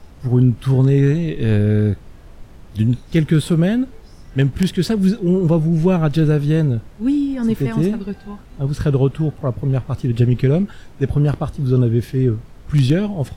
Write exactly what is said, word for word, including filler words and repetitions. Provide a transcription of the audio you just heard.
pour une tournée euh, d'une quelques semaines, même plus que ça. Vous, on, on va vous voir à Jazz à Vienne. Oui, en effet, été. On sera de retour. Ah, vous serez de retour pour la première partie de Jamie Cullum. Les premières parties, vous en avez fait euh, plusieurs en France.